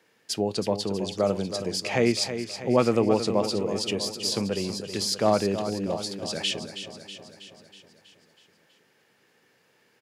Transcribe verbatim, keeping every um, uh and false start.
this water bottle is relevant to this case, or whether the water bottle is just somebody's discarded or lost possession.